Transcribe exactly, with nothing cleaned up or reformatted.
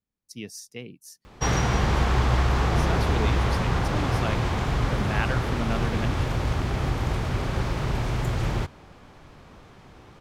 estates. So that's really interesting. It's almost like the matter from another dimension.